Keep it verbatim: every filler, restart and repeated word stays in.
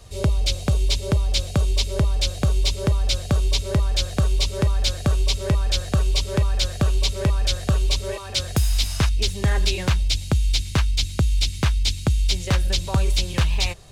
It's not you. It's just the voice in your head.